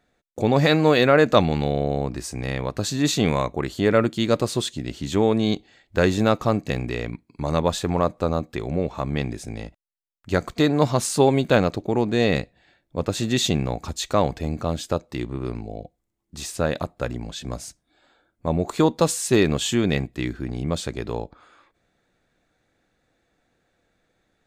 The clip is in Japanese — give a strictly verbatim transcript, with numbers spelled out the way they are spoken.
この辺の得られたものですね、私自身はこれヒエラルキー型組織で非常に大事な観点で学ばしてもらったなって思う反面ですね、逆転の発想みたいなところで私自身の価値観を転換したっていう部分も実際あったりもします。まあ、目標達成の執念っていうふうに言いましたけど、